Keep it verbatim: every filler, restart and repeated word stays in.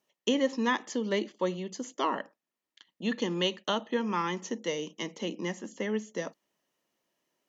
It is not too late for you to start. You can make up your mind today and take necessary steps.